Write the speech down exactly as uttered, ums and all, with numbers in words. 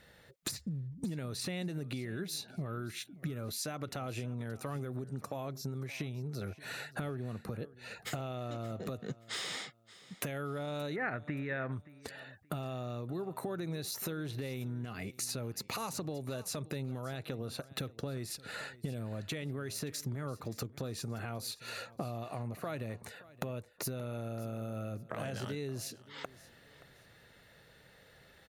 you know, sand in the gears, or, you know, sabotaging or throwing their wooden clogs in the machines, or however you want to put it. Uh, but they're, uh, yeah, the, um, uh, we're recording this Thursday night, so it's possible that something miraculous took place. You know, a January sixth miracle took place in the house, uh, on the Friday, but, uh, as not. it is,